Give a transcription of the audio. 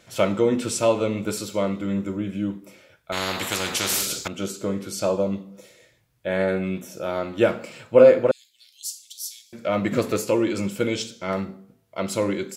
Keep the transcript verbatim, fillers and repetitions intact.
So I'm going to sell them. This is why I'm doing the review, um, because I just I'm just going to sell them. And um, yeah, what I what I also want to say, um, because the story isn't finished. Um, I'm sorry, it's